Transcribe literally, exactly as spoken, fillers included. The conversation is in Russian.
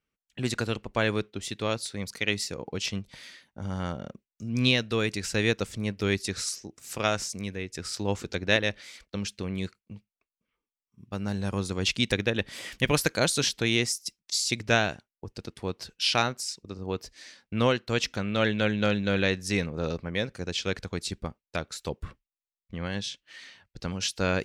Люди, которые попали в эту ситуацию, им, скорее всего, очень а, не до этих советов, не до этих сл- фраз, не до этих слов и так далее, потому что у них м, банально розовые очки и так далее. Мне просто кажется, что есть всегда вот этот вот шанс, вот этот вот ноль целых ноль ноль ноль ноль один, вот этот момент, когда человек такой типа, так, стоп, понимаешь? Потому что